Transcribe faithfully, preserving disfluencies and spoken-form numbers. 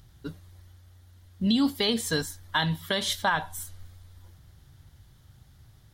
New faces and fresh facts.